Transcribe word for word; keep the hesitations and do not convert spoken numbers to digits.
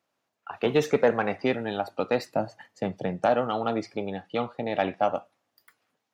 Aquellos que permanecieron en las protestas se enfrentaron a una discriminación generalizada.